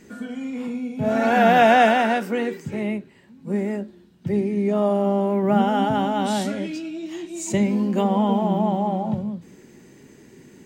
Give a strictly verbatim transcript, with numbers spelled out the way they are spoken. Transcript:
Everything will be alright. Sing on.